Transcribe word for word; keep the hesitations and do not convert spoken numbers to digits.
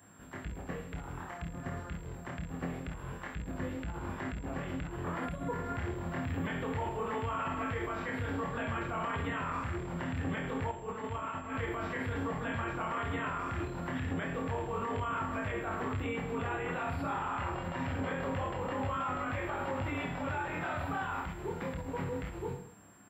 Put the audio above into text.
Meto o copo no ar pra quem faz esquecer os problemas da manhã. Meto o copo no ar pra quem faz esquecer os problemas da manhã. Meto o copo no ar pra quem tá curtindo, pular e dançar. Meto o copo no ar pra quem tá curtindo, pular e dançar.